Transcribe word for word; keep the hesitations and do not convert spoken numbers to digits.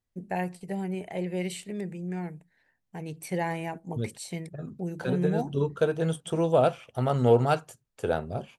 Belki de hani elverişli mi bilmiyorum. Hani tren yapmak Evet. için Hem uygun Karadeniz, mu? Doğu Karadeniz turu var ama normal t- tren var.